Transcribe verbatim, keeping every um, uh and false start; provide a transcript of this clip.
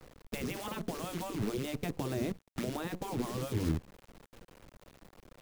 তেজীমলা কলৈ গ'ল? ঘৈণীয়েকে ক'লে মোমায়েকৰ ঘৰলৈ গ'ল।